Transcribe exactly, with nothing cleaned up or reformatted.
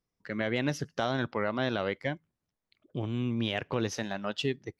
que me habían aceptado en el programa de la beca un miércoles en la noche, de